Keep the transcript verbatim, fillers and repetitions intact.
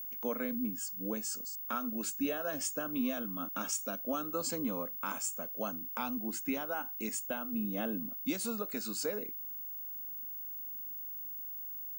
corre mis huesos. Angustiada está mi alma. ¿Hasta cuándo, Señor? ¿Hasta cuándo? Angustiada está mi alma. Y eso es lo que sucede.